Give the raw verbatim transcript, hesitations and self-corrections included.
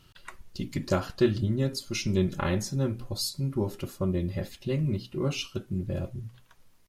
Die gedachte Linie zwischen den einzelnen Posten durfte von den Häftlingen nicht überschritten werden.